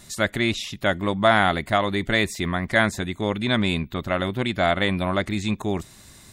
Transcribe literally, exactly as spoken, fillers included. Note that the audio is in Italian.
Sta crescita globale, calo dei prezzi e mancanza di coordinamento tra le autorità rendono la crisi in corso